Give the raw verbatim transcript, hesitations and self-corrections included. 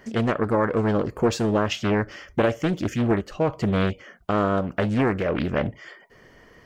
in that regard over the course of the last year. But I think if you were to talk to me um, a year ago even,